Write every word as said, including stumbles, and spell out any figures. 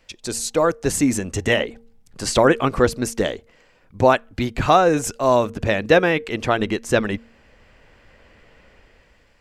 to start the season today, to start it on Christmas Day. But because of the pandemic and trying to get seventy